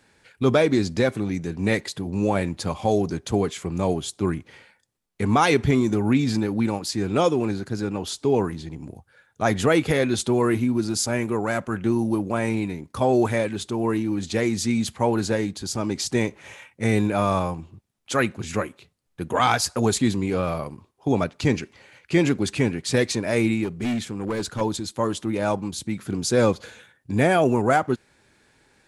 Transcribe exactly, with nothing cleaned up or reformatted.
Lil Baby is definitely the next one to hold the torch from those three. In my opinion, the reason that we don't see another one is because there's no stories anymore. Like Drake had the story. He was a singer, rapper dude with Wayne, and Cole had the story. He was Jay-Z's protege to some extent. And um, Drake was Drake. The Grass, oh, excuse me, um, who am I? Kendrick. Kendrick was Kendrick. Section eighty, A Beast from the West Coast. His first three albums speak for themselves. Now when rappers